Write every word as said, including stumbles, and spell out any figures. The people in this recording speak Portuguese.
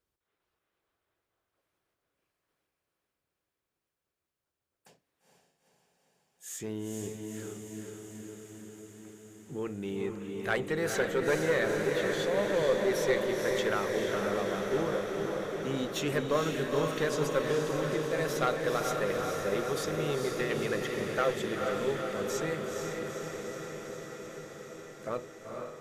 Sim. Bonito. Tá interessante. Ô Daniel, deixa eu só descer aqui para tirar a roupa da lavadora e te retorno de novo, que essas também eu estou muito interessado pelas terras. Aí você me, me termina de contar, eu te ligo de novo, pode ser? Tá.